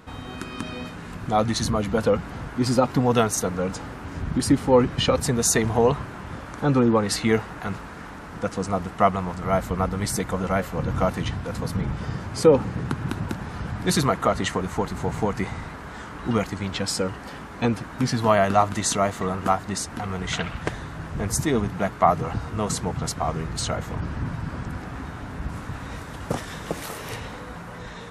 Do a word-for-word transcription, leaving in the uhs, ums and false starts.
Now this is much better. This is up to modern standard. You see four shots in the same hole, and only one is here, and that was not the problem of the rifle, not the mistake of the rifle or the cartridge, that was me. So, this is my cartridge for the forty-four forty Uberti Winchester, and this is why I love this rifle and love this ammunition. And still with black powder, no smokeless powder in this rifle.